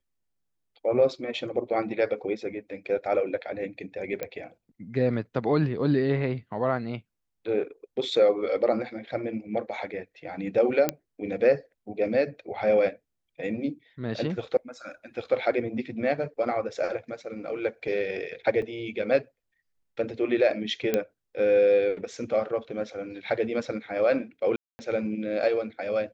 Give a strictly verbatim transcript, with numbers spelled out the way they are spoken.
خلاص ماشي، انا برضو عندي لعبة كويسة جدا كده، تعالى اقول لك عليها يمكن تعجبك يعني. جامد. طب قول لي قول لي ايه هي عبارة عن ايه؟ آه، بص، عبارة عن ان احنا نخمن من اربع حاجات، يعني دولة ونبات وجماد وحيوان. فاهمني؟ انت ماشي. تختار مثلا، انت تختار حاجة من دي في دماغك، وانا اقعد اسألك مثلا، اقول لك آه، الحاجة دي جماد، فانت تقول لي لا مش كده، آه، بس انت قربت. مثلا الحاجة دي مثلا حيوان، فاقول لك مثلا آه، ايوه حيوان.